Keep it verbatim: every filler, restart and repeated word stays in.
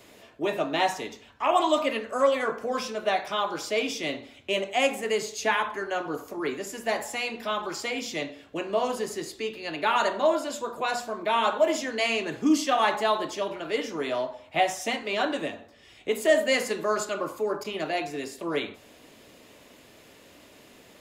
with a message. I want to look at an earlier portion of that conversation in Exodus chapter number three. This is that same conversation when Moses is speaking unto God, and Moses requests from God, what is your name, and who shall I tell the children of Israel has sent me unto them? It says this in verse number fourteen of Exodus three.